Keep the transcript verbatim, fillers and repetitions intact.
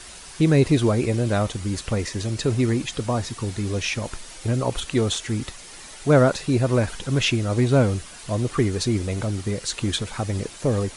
He made his way in and out of these places until he reached a bicycle dealer's shop in an obscure street, whereat he had left a machine of his own on the previous evening under the excuse of having it thoroughly